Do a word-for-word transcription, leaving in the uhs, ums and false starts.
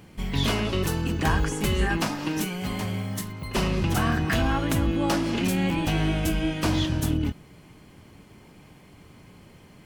И так всегда будет, пока в любовь веришь.